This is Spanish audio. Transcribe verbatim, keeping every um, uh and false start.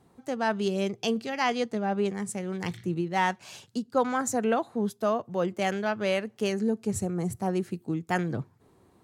te va bien, en qué horario te va bien hacer una actividad y cómo hacerlo justo volteando a ver qué es lo que se me está dificultando.